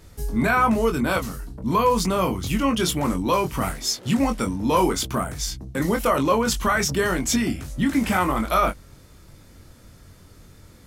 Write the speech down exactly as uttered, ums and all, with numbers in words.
Now more than ever, Lowe's knows you don't just want a low price, you want the lowest price. And with our lowest price guarantee, you can count on us.